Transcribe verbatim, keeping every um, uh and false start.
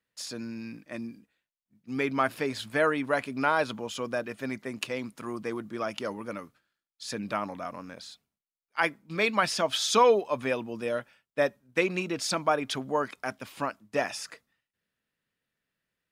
and and made my face very recognizable so that if anything came through, they would be like, yo, we're going to send Donald out on this. I made myself so available there that they needed somebody to work at the front desk.